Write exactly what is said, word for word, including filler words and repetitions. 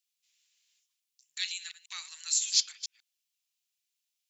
галина павловна сушка